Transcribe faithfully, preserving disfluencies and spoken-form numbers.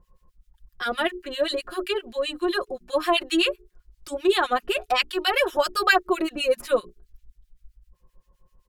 আমার প্রিয় লেখকের বইগুলো উপহার দিয়ে তুমি আমাকে একেবারে হতবাক করে দিয়েছো!